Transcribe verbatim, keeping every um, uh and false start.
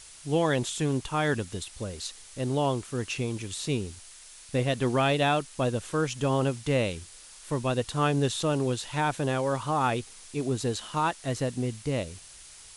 Lawrence soon tired of this place and longed for a change of scene. They had to ride out by the first dawn of day, for by the time the sun was half an hour high it was as hot as at midday.